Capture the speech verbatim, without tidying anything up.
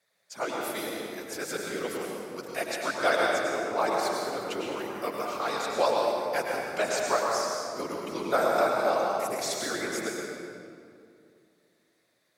It's how you feel and says it beautiful with expert guidance and a wide assortment of jewelry of the highest quality at the best price. Go to Blue Nile dot com and experience the